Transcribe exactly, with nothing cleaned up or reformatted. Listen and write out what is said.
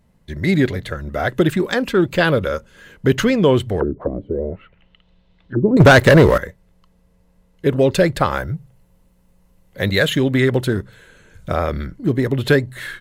immediately turned back. But if you enter Canada between those border crossings, you're going back anyway. It will take time. And yes, you'll be able to um, you'll be able to take